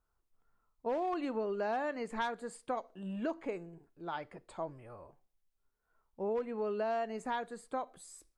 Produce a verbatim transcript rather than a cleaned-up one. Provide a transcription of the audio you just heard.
All you will learn is how to stop looking like a Tomyo. All you will learn is how to stop